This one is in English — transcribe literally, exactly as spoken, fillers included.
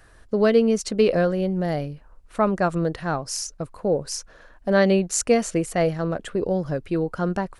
The wedding is to be early in May, from Government House, of course, and I need scarcely say how much we all hope you will come back